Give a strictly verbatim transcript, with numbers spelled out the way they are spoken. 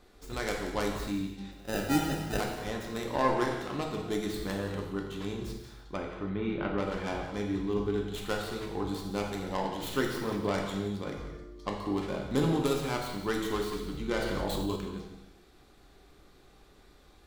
Then I got the white tee, and I do think black pants, and they are ripped. I'm not the biggest fan of ripped jeans. Like for me, I'd rather have maybe a little bit of distressing or just nothing at all. Just straight slim black jeans, like I'm cool with that. Minimal does have some great choices, but you guys can also look at